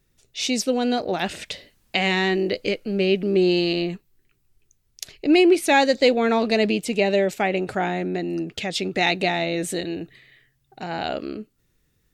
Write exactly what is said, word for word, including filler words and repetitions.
she's the one that left. And it made me, it made me sad that they weren't all going to be together fighting crime and catching bad guys and, um,